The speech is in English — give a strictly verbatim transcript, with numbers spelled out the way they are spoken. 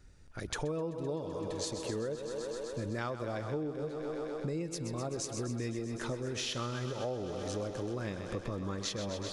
I toiled long to secure it, and now that I hold it, may its modest vermilion colors shine always like a lamp upon my shelves.